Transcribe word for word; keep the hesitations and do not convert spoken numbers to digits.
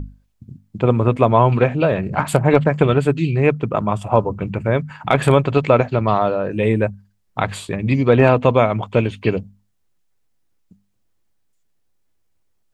انت لما تطلع معاهم رحله، يعني احسن حاجه في رحله المدرسه دي ان هي بتبقى مع صحابك، انت فاهم، عكس ما انت تطلع رحله مع العيله. عكس يعني دي بيبقى ليها طابع مختلف كده.